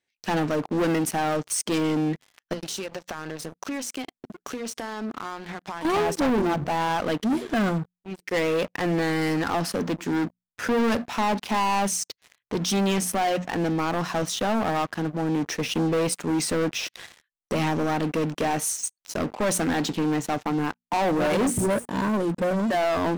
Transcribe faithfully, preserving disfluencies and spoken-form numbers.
kind of like women's health, skin. Like she had the founders of Clear Skin, Clear Stem on her podcast oh. talking about that. Like, yeah. She's great. And then also the Drew Pruitt podcast, the Genius Life, and the Model Health Show are all kind of more nutrition-based research. They have a lot of good guests. So, of course, I'm educating myself on that always. Your alley, girl. So,